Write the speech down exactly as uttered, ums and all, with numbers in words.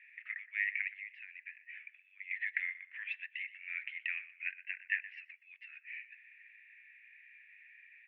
You've got a weird kind of U-turny bit, or you could go across the deep, murky, dark depths of the water.